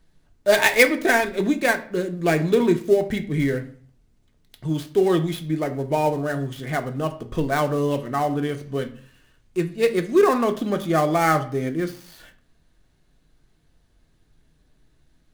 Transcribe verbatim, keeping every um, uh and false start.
Uh, every time we got uh, like literally four people here whose stories we should be like revolving around, who should have enough to pull out of and all of this. But if if we don't know too much of y'all lives, then it's